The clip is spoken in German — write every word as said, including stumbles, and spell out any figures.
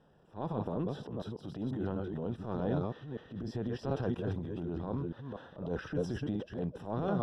Pfarrverband und zu dem gehören die neun Pfarreien, die bisher die Stadtteilkirchen gebildet haben. An der Spitze steht ein Pfarrer,